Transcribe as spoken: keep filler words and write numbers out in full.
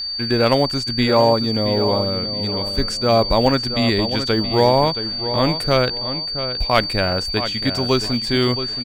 I don't want this to be all, you know, uh, you know, fixed up. I want it to be a just a raw, uncut, uncut podcast that you get to listen to